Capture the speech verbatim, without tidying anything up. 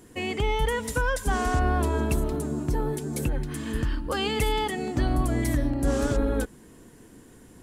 We did it for love. We didn't do it enough.